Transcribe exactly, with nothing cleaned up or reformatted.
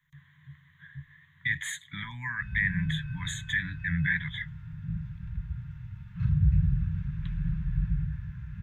Its lower end was still embedded.